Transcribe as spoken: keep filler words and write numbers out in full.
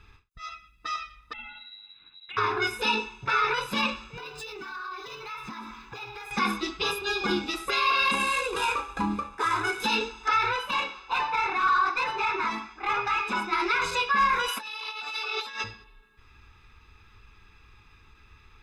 Карусель, карусель, начинает рассказ. Это сказки, песни и веселье. Карусель, карусель, это радость для нас. Прокатись на нашей карусели.